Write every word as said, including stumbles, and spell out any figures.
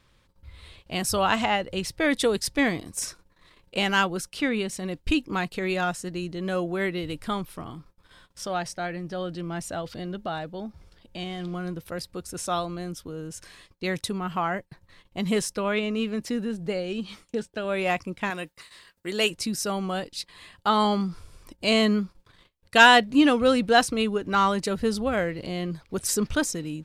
And so I had a spiritual experience, and I was curious, and it piqued my curiosity to know where did it come from. So I started indulging myself in the Bible, and one of the first books of Solomon's was dear to my heart, and his story, and even to this day, his story I can kind of relate to so much. Um, and God, you know, really blessed me with knowledge of his word and with simplicity